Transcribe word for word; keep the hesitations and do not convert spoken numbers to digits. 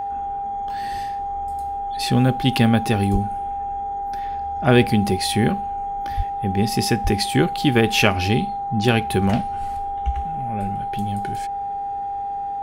Si on applique un matériau avec une texture, eh bien c'est cette texture qui va être chargée directement. Voilà le mapping un peu fait.